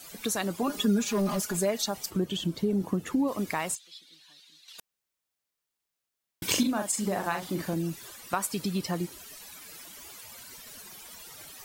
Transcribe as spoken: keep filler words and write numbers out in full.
gibt es eine bunte Mischung aus gesellschaftspolitischen Themen, Kultur und geistlichen Inhalten. Klimaziele erreichen können, was die Digitalisierung